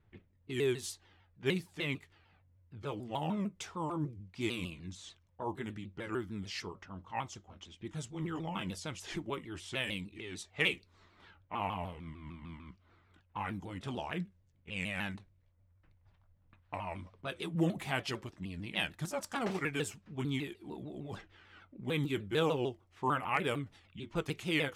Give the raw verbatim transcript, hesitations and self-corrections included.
is they think the long-term gains are going to be better than the short-term consequences. Because when you're lying, essentially what you're saying is, hey, um, I'm going to lie, and um, but it won't catch up with me in the end. Because that's kind of what it is when you when you bill for an item. You put the K X